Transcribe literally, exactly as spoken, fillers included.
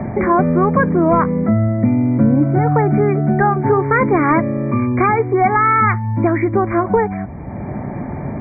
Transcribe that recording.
头足不足，明星汇聚，动处发展，开学啦！教师座谈会